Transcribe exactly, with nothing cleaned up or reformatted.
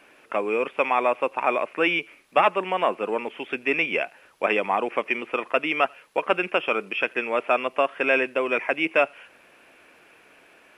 ويرسم على سطح الأصلي بعض المناظر والنصوص الدينية، وهي معروفة في مصر القديمة وقد انتشرت بشكل واسع النطاق خلال الدولة الحديثة